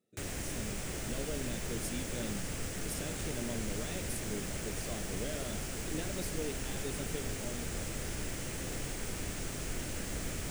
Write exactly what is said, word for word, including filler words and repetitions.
Knowing that there's even dissension among the ranks with, with Saw Gerrera, none of us really have his opinion on